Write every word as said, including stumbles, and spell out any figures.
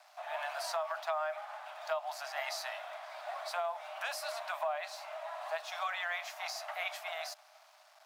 and in the summertime, doubles as A C. So this is a device that you go to your H V A C